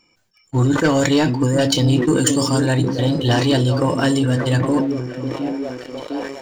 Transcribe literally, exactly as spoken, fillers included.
Gurutze Gorriak kudeatzen ditu Eusko Jaurlaritzaren larrialdiko aldi baterako